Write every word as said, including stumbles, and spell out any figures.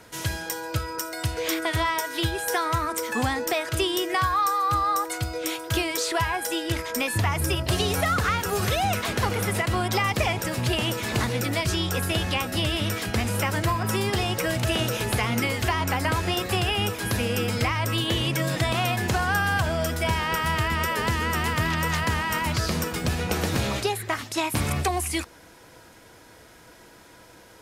Ravissante ou impertinente, que choisir, n'est-ce pas, c'est divisant à mourir. Faut que ça vaut de la tête aux pieds, un peu de magie et c'est gagné. Même si ça remonte sur les côtés, ça ne va pas l'embêter. C'est la vie de Rainbow Dash. Pièce par pièce, ton sur